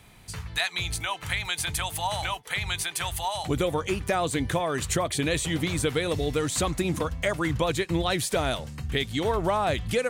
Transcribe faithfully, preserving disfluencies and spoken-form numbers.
That means no payments until fall. No payments until fall. With over eight thousand cars, trucks, and S U Vs available, there's something for every budget and lifestyle. Pick your ride. Get it